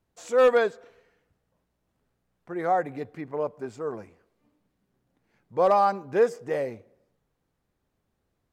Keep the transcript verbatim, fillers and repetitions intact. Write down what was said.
service. Pretty hard to get people up this early. But on this day,